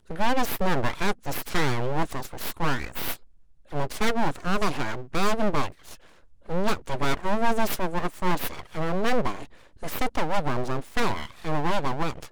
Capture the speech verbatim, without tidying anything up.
The greatest number at this time with us were squaws, and the trouble with all they had, bag and baggage, and yet they got over this river aforesaid, and remember, they set the wigwams on fire, and away they went.